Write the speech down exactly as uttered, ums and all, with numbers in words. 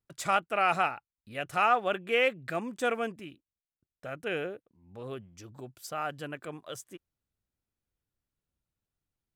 छात्राः यथा वर्गे गम् चर्वन्ति तत् बहु जुगुप्साजनकम् अस्ति।